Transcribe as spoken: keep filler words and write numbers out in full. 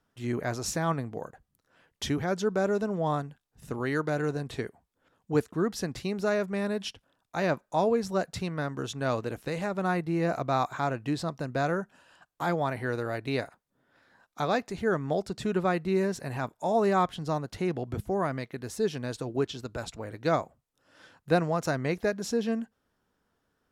you as a sounding board. Two heads are better than one, three are better than two. With groups and teams I have managed, I have always let team members know that if they have an idea about how to do something better, I want to hear their idea. I like to hear a multitude of ideas and have all the options on the table before I make a decision as to which is the best way to go. Then once I make that decision,